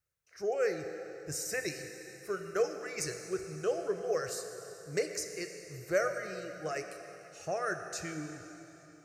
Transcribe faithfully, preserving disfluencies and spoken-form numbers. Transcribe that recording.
Destroy the city for no reason, with no remorse, makes it very, like, hard to